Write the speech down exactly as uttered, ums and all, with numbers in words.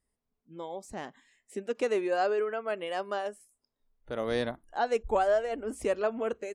No, o sea, siento que debió de haber una manera más... Pero a ver... adecuada de anunciar la muerte de